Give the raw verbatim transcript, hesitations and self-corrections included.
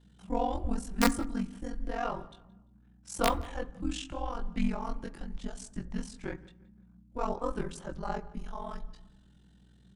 The throng was visibly thinned out. Some had pushed on beyond the congested district, while others had lagged behind.